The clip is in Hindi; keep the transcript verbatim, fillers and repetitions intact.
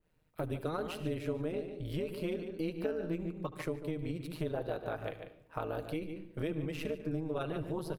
अधिकांश देशों में ये खेल एकल लिंग पक्षों के बीच खेला जाता है, हालांकि वे मिश्रित लिंग वाले हो सकते हैं।